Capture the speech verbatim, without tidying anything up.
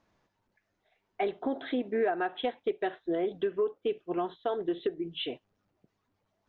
Elle contribue à ma fierté personnelle de voter pour l'ensemble de ce budget.